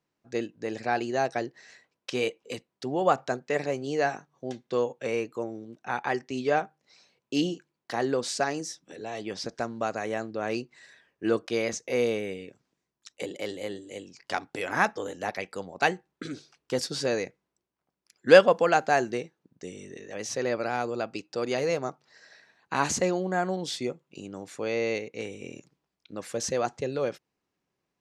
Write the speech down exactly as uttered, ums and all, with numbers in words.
del, del Rally Dakar, que estuvo bastante reñida junto eh, con Artillat y Carlos Sainz, ¿verdad? Ellos se están batallando ahí lo que es eh, el, el, el, el campeonato del Dakar como tal. ¿Qué sucede? Luego por la tarde de, de haber celebrado las victorias y demás, hacen un anuncio, y no fue, eh, no fue Sebastián Loeb,